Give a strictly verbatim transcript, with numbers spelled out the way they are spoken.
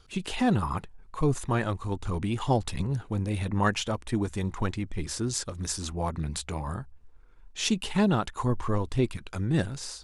She cannot, quoth my uncle Toby, halting, when they had marched up to within twenty paces of Missus Wadman's door, she cannot, corporal, take it amiss,